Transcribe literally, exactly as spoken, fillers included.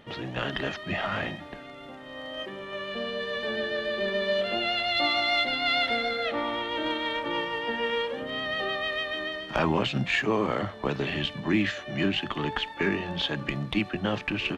Something I'd left behind. I wasn't sure whether his brief musical experience had been deep enough to survive.